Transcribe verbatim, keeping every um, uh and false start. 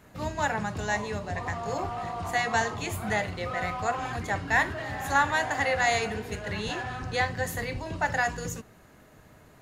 Assalamualaikum warahmatullahi wabarakatuh. Saya Balkis dari D P Rekor mengucapkan Selamat Hari Raya Idul Fitri yang ke seribu empat ratus